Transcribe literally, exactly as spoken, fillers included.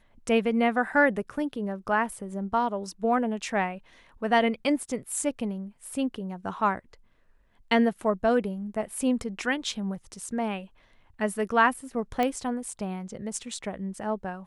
David never heard the clinking of glasses and bottles borne on a tray without an instant sickening sinking of the heart, and the foreboding that seemed to drench him with dismay as the glasses were placed on the stand at Mister Stretton's elbow.